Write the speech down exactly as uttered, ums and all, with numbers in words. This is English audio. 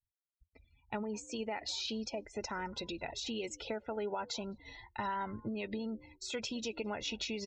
And we see that she takes the time to do that. She is carefully watching, um, you know, being strategic in what she chooses